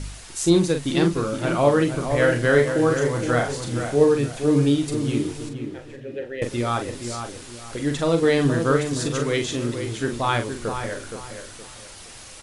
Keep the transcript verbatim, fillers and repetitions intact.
It seems that the Emperor had already prepared a very cordial address to be forwarded through me to you after delivery at the audience, but your telegram reversed the situation with his reply was prepared.